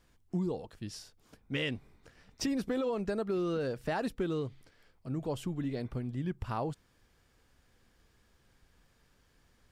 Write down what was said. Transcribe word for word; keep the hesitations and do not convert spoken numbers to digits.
Udover quiz. Men tiende spillerunde, den er blevet færdigspillet, og nu går Superligaen på en lille pause.